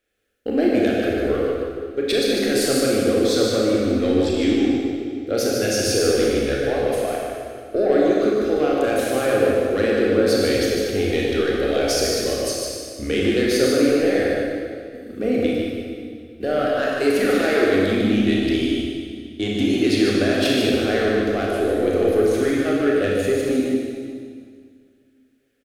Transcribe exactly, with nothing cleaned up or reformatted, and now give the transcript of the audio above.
Well, maybe that could work, but just because somebody knows somebody who knows you doesn't necessarily mean they're qualified. Or you could pull out that file of random resumes that came in during the last six months. Maybe there's somebody in there. Maybe. Now, if you're hiring, you need Indeed. Indeed is your matching and hiring platform with over three hundred fifty